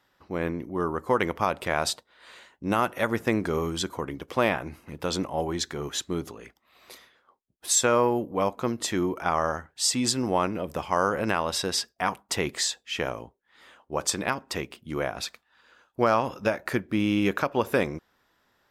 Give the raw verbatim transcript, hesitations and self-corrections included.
When we're recording a podcast, not everything goes according to plan. It doesn't always go smoothly. So, welcome to our Season one of the Horror Analysis Outtakes show. What's an outtake, you ask? Well, that could be a couple of things.